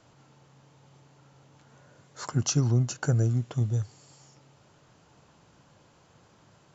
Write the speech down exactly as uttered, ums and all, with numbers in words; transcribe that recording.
включи лунтика на ютубе